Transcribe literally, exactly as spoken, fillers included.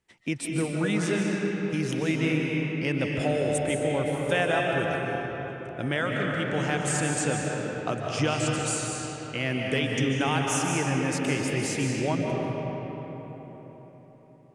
It's the reason he's leading in the polls. People are fed up with him. American people have a sense of, of justice, and they do not see it in this case. They see one